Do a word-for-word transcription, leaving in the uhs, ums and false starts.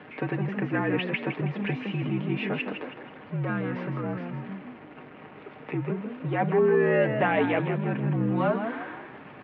что-то не сказали, что что-то не спросили или еще что-то. Да, я согласна. Ты бы? Я бы, да, я бы вернула,